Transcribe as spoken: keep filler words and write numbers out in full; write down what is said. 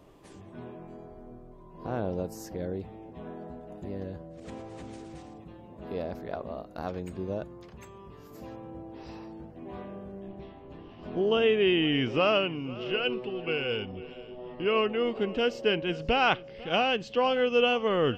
I know, that's scary. Yeah. Yeah, I forgot about having to do that. Ladies and gentlemen, your new contestant is back and stronger than ever.